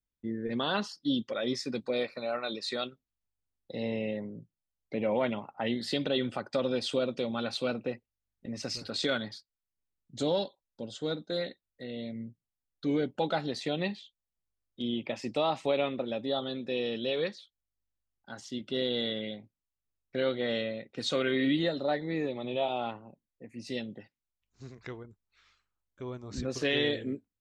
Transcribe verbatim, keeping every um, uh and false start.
y demás, y por ahí se te puede generar una lesión. Eh, pero bueno, hay, siempre hay un factor de suerte o mala suerte en esas situaciones. Yo, por suerte, eh, tuve pocas lesiones y casi todas fueron relativamente leves, así que creo que, que sobreviví al rugby de manera eficiente. Qué bueno, qué bueno, sí, No sé, porque